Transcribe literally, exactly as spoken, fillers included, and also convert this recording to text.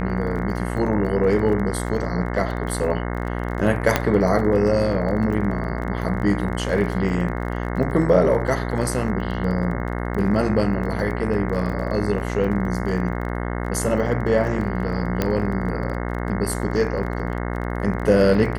البيتيفور والغريبة والبسكوت عن الكحك بصراحة. انا الكحك بالعجوة ده عمري ما ما حبيته، مش عارف ليه يعني. ممكن بقى لو كحك مثلا بال بالملبن ولا حاجة كده يبقى أظرف شوية بالنسبة لي، بس أنا بحب يعني ال- اللي هو ال- البسكوتات أكتر. أنت ليك